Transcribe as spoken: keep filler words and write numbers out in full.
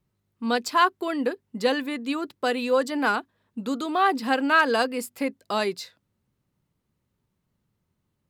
मछाकुण्ड जलविद्युत परियोजना दुदुमा झरना लग स्थित अछि।